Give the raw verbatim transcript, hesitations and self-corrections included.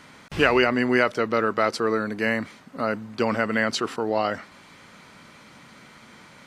Yeah, we. I mean, we have to have better bats earlier in the game. I don't have an answer for why.